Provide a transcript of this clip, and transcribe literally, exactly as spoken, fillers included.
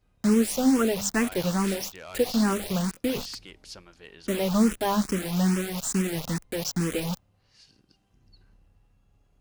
It was so unexpected it almost yeah, took me out of my feet. Skip some of it as then well. They both laughed and remembered the scene of their first meeting.